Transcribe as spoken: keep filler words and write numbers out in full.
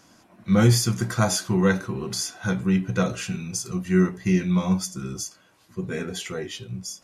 Most of the classical records had reproductions of European masters for the illustrations.